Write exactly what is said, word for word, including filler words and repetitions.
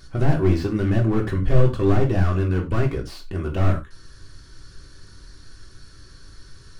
For that reason, the men were compelled to lie down in their blankets in the dark.